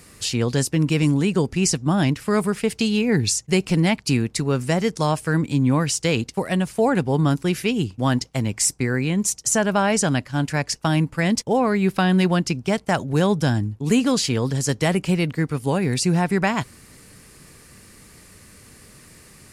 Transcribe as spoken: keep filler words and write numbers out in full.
Shield has been giving legal peace of mind for over fifty years. They connect you to a vetted law firm in your state for an affordable monthly fee. Want an experienced set of eyes on a contract's fine print, or you finally want to get that will done? Legal Shield has a dedicated group of lawyers who have your back.